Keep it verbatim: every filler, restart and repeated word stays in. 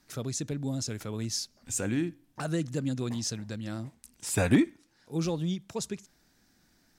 Fabrice Epelboin, salut Fabrice. Salut. Avec Damien Drony, salut Damien. Salut. Aujourd'hui, prospective.